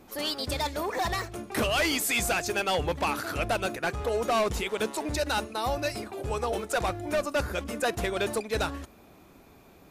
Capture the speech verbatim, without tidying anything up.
所以你觉得如何呢？可以试一试啊！现在呢，我们把核弹呢给它勾到铁轨的中间呢，然后呢，一会儿呢，我们再把公交车的核钉在铁轨的中间呢。